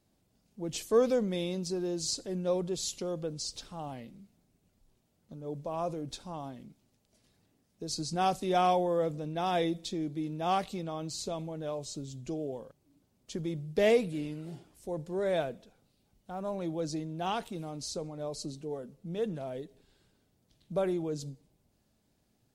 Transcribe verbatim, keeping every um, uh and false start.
which further means it is a no-disturbance time, a no-bother time. This is not the hour of the night to be knocking on someone else's door, to be begging for bread. Not only was he knocking on someone else's door at midnight, but he was